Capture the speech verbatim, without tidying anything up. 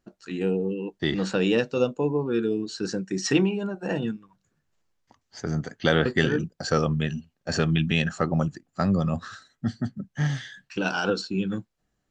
Yo Sí, no sabía esto tampoco, pero sesenta y seis millones de años, ¿no? sesenta. Claro, es ¿Puedes que creerlo? el- hace dos mil hace dos mil millones fue como el Big Bang, ¿o no? Claro, sí, ¿no?